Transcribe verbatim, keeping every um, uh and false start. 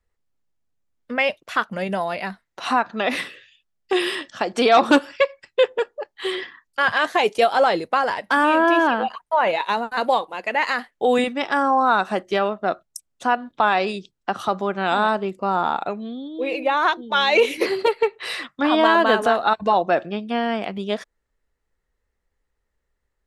ไม่ผักน้อยๆอะผักหน่อยไข่เจียวอ่ะอ่ะไข่เจียวอร่อยหรือเปล่าล่ะอ่ที่ที่คิดาว่าอร่อยอะเอามาบอกมาก็ได้อะอุ๊ยไม่เอาอ่ะไข่เจียวแบบสั้นไปอะคาโบนาร่าทำไมดีกว่าอือุ๊ยยากไป ม ไม่เอายามากเดี๋ยวจะมามามาเอาบอกแบบง่ายๆอันนี้ก็